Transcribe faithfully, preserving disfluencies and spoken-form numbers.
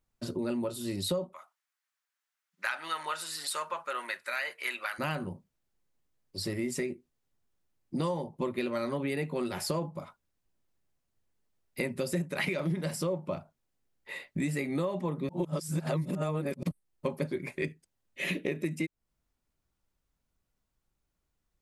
un almuerzo sin sopa. Dame un almuerzo sin sopa, pero me trae el banano. Entonces dicen, no, porque el banano viene con la sopa. Entonces tráigame una sopa. Dicen, no, porque este chiste